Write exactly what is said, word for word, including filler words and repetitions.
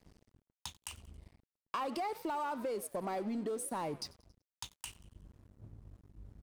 I get flower vase for my window side.